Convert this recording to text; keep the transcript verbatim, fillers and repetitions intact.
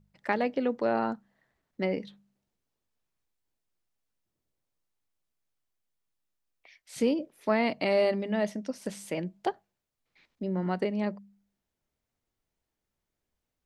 escala que lo pueda medir. Sí, fue en mil novecientos sesenta. Mi mamá tenía